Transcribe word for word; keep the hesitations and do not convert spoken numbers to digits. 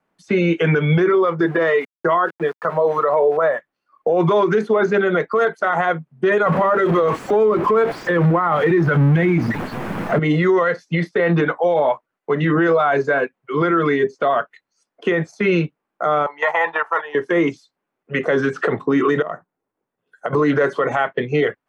see in the middle of the day, darkness come over the whole land. Although this wasn't an eclipse, I have been a part of a full eclipse, and wow, it is amazing. I mean, you are you stand in awe when you realize that literally it's dark. Can't see um, your hand in front of your face because it's completely dark. I believe that's what happened here.